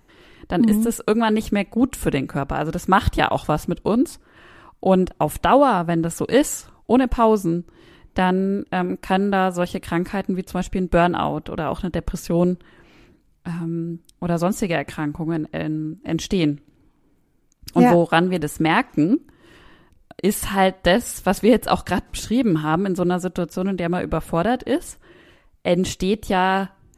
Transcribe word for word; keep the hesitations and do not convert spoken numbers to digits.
dann mhm. ist es irgendwann nicht mehr gut für den Körper. Also das macht ja auch was mit uns. Und auf Dauer, wenn das so ist, ohne Pausen, dann ähm, können da solche Krankheiten wie zum Beispiel ein Burnout oder auch eine Depression ähm, oder sonstige Erkrankungen in, entstehen. Und ja. woran wir das merken, ist halt das, was wir jetzt auch gerade beschrieben haben, in so einer Situation, in der man überfordert ist, entsteht ja